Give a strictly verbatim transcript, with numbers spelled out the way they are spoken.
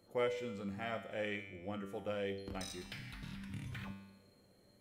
questions, and have a wonderful day. Thank you.